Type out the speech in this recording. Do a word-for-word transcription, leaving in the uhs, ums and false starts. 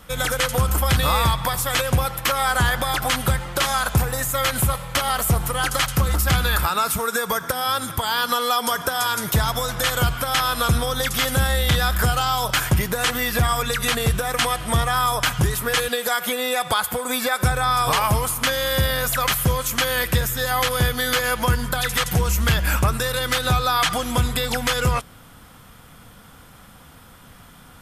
लग रहे बहुत फनी पाशाले मत कर आए बापुन गट्टर थर्टी सेवन सत्तर सत्रह तक पहचाने खाना छोड़ दे बटन पाया नल्ला मटन क्या बोलते रतन अनमोल की नहीं या कराओ किधर भी जाओ लेकिन इधर मत मराओ देश मेरे निगाह की नहीं या पासपोर्ट वीजा कराओ हाउस में सब सोच में कैसे आओ एमी वे बंटाई के पोच में अंधेरे में लाला अपुन बन के घूमे रोज